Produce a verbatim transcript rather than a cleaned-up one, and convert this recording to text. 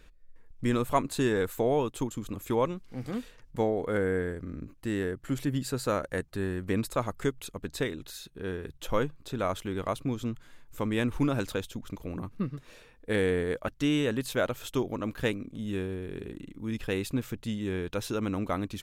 Vi er nået frem til foråret to tusind og fjorten, mm-hmm. hvor øh, det pludselig viser sig, at øh, Venstre har købt og betalt øh, tøj til Lars Løkke Rasmussen for mere end et hundrede og halvtreds tusind kroner. Mm-hmm. Øh, og det er lidt svært at forstå rundt omkring i, øh, ude i kredsene, fordi øh, der sidder man nogle gange og